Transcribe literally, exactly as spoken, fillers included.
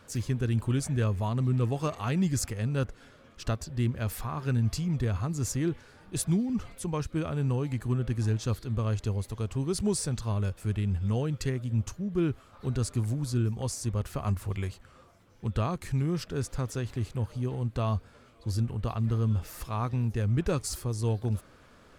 sich hinter den Kulissen der Warnemünder Woche einiges geändert. Statt dem erfahrenen Team der Hanseseel ist nun zum Beispiel eine neu gegründete Gesellschaft im Bereich der Rostocker Tourismuszentrale für den neuntägigen Trubel und das Gewusel im Ostseebad verantwortlich. Und da knirscht es tatsächlich noch hier und da. So sind unter anderem Fragen der Mittagsversorgung